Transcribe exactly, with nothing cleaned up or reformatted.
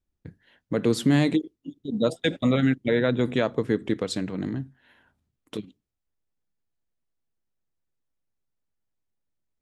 But उसमें है कि दस से पंद्रह मिनट लगेगा, जो कि आपको फिफ्टी परसेंट होने में। तो